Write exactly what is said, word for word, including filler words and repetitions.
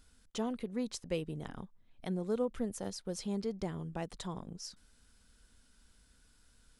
John could reach the baby now, and the little princess was handed down by the tongs.